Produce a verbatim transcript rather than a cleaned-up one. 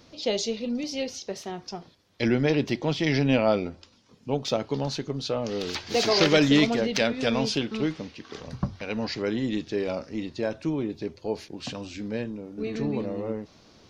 Qui a géré le musée aussi passé un temps. Et le maire était conseiller général. Donc ça a commencé comme ça. C'est Chevalier qui a, début, qui, a, qui a lancé oui. le truc un petit peu. Raymond Chevalier, il était, à, il était à tout, il était prof aux sciences humaines, de oui, tout. Oui, oui, voilà, oui. Ouais.